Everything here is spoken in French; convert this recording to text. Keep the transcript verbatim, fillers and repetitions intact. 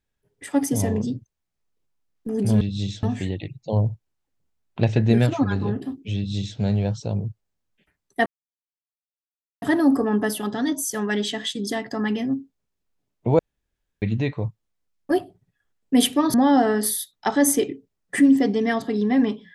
Je crois que c'est Ouais, samedi ou non, j'ai dit son fait y dimanche. aller vite, hein. La fête des Le mères, film, je on voulais a dire. combien de temps? J'ai dit son anniversaire, mais Après, nous, on commande pas sur Internet, si on va les chercher direct en magasin. ouais, c'est l'idée, quoi. Oui, mais je pense, moi, euh, après, c'est qu'une fête des mères, entre guillemets, mais